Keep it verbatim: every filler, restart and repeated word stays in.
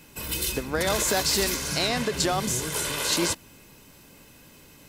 The rail section and the jumps, she's